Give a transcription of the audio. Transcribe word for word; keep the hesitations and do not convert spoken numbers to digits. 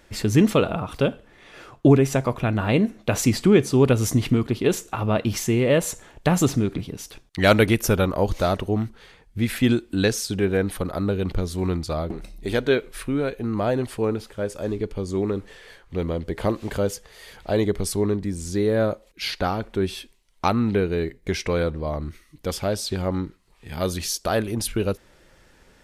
ich es für sinnvoll erachte. Oder ich sage auch klar, nein, das siehst du jetzt so, dass es nicht möglich ist, aber ich sehe es, dass es möglich ist. Ja, und da geht es ja dann auch darum, wie viel lässt du dir denn von anderen Personen sagen? Ich hatte früher in meinem Freundeskreis einige Personen oder in meinem Bekanntenkreis einige Personen, die sehr stark durch andere gesteuert waren. Das heißt, sie haben ja sich Style-Inspiration